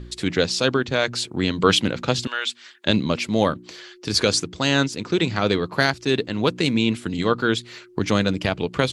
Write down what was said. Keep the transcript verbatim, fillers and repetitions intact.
to address cyber attacks, reimbursement of customers, and much more. To discuss the plans, including how they were crafted and what they mean for New Yorkers, we're joined on the Capitol Press